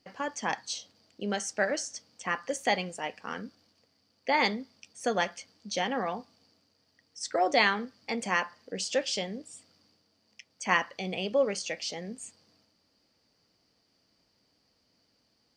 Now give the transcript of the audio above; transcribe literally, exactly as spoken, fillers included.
iPod Touch, you must first tap the settings icon, then select General, scroll down and tap Restrictions, tap Enable Restrictions,